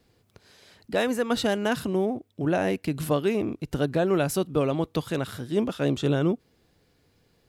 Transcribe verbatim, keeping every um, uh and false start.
גם אם זה מה שאנחנו, אולי כגברים, התרגלנו לעשות בעולמות תוכן אחרים בחיים שלנו,